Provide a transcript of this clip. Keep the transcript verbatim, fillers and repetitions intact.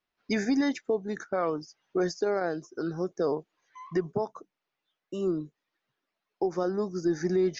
The village public house, restaurant and hotel, the Buck Inn, overlooks the village green.